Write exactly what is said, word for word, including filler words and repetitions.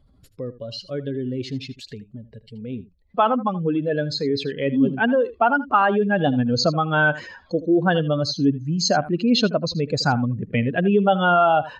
purpose or the relationship statement that you made. Parang panghuli na lang sa'yo, Sir Edwin. Hmm. Ano, parang payo na lang ano sa mga kukuha ng mga student visa application tapos may kasamang dependent. Ano yung mga